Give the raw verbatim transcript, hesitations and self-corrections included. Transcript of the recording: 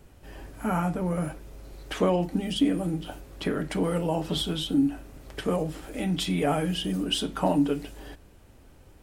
Uh, there were twelve New Zealand territorial officers and twelve N G Os who were seconded.